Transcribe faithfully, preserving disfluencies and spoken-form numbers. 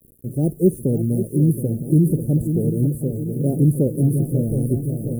ret ekstraordinært inden for, inden for kampsport, inden for, ja, inden for, inden for karate.